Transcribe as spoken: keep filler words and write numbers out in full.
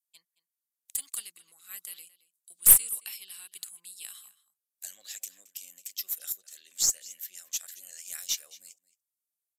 تنقلب المعادلة وبصيروا أهلها بدهم إياها. المضحك المبكي إنك تشوفي أخوتها اللي مش سائلين فيها ومش عارفين إذا هي عايشة أو ميت.